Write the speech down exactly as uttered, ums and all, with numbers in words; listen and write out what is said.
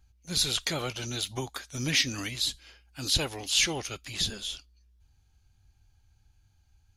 This is covered in his book "The Missionaries" and several shorter pieces.